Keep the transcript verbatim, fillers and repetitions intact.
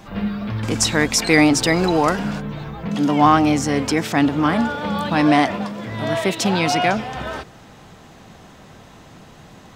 It's her experience during the war. And Luong is a dear friend of mine who I met over fifteen years ago.